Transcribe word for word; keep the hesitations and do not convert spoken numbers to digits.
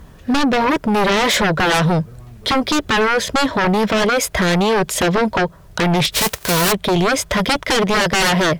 मैं बहुत निराश हो गया हूँ क्योंकि पड़ोस में होने वाले स्थानीय उत्सवों को अनिश्चित काल के लिए स्थगित कर दिया गया है।